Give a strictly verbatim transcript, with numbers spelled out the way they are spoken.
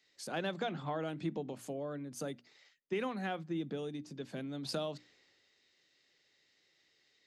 So, and I've gotten hard on people before, and it's like they don't have the ability to defend themselves.